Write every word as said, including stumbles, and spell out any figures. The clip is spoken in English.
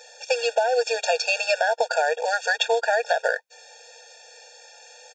Thing you buy with your Titanium Apple Card or Virtual Card Member.